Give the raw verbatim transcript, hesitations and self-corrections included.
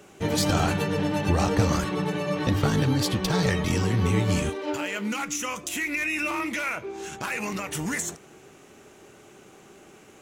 Stop, rock on, and find a Mister Tire dealer near you. I am not your king any longer. I will not risk